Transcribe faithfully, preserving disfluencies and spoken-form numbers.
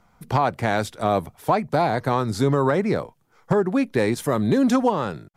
podcast of Fight Back on Zoomer Radio. Heard weekdays from noon to one.